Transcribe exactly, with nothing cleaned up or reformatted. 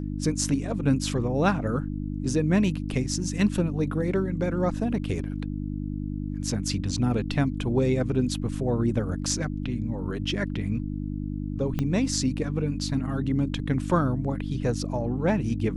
since the evidence for the latter is in many cases infinitely greater and better authenticated. And since he does not attempt to weigh evidence before either accepting or rejecting, though he may seek evidence and argument to confirm what he has already given